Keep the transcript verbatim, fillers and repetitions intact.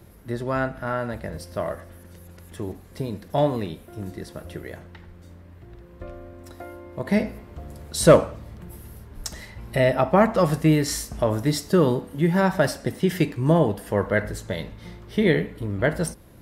this one, and I can start to tint only in this material. Okay, so uh, apart of this of this tool, you have a specific mode for Vertex Paint. Here in Vertex